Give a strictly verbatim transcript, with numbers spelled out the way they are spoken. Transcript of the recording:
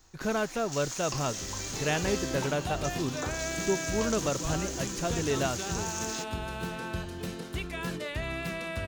शिखराचा वरचा भाग ग्रॅनाइट दगडाचा असून तो पूर्ण बर्फाने आच्छादलेला असतो.